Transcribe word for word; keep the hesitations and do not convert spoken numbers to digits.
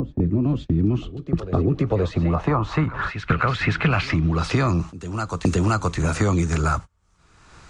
Sí, no, no, sí, hemos... Algún tipo de, algún tipo de simulación, sí. Si es que, claro, si es que la simulación de una, de una cotización y de la